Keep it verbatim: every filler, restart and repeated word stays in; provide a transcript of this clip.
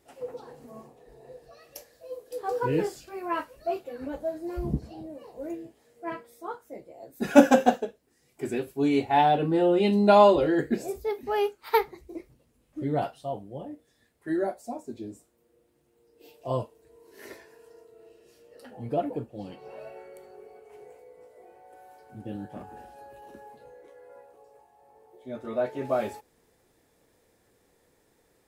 How come yes. there's three wrapped bacon, but there's no three wrapped sausages? Because if we had a million dollars. As if we had. Pre-wrapped sausage what? Pre-wrapped sausages. Oh. You got a good point. Dinner time. She's gonna throw that kid by his